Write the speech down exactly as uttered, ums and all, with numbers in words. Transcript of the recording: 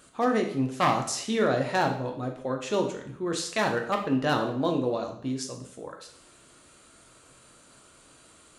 Heart-aching thoughts here I had about my poor children, who were scattered up and down among the wild beasts of the forest.